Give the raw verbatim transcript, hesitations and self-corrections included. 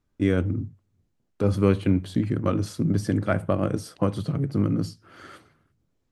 eher das Wörtchen Psyche, weil es ein bisschen greifbarer ist, heutzutage zumindest.